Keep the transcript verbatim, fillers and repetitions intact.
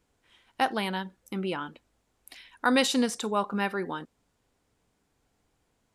Atlanta, and beyond. Our mission is to welcome everyone